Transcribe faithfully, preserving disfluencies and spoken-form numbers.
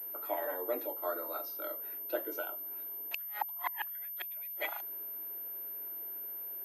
a car, a rental car no less, so check this out.